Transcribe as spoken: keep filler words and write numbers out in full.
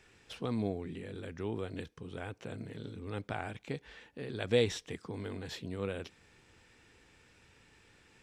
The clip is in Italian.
Sua moglie, la giovane sposata nel Luna Park, eh, la veste come una signora